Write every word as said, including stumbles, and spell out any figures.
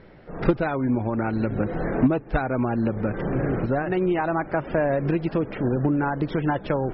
ፍትሃዊ መሆን አለበት መታረም አለበት ዛነኝ ዓለም አቀፍ ድርጅቶች ቡና ድርጅቶች ናቸው